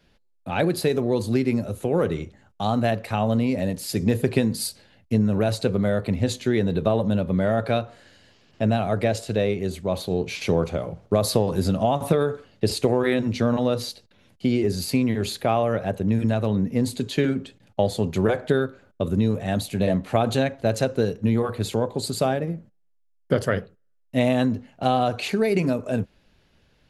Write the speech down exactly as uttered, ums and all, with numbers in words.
I would say the world's leading authority on that colony and its significance in the rest of American history and the development of America. And that our guest today is Russell Shorto. Russell is an author, historian, journalist. He is a senior scholar at the New Netherland Institute, also director of the New Amsterdam Project. That's at the New York Historical Society. That's right. And uh, curating a, a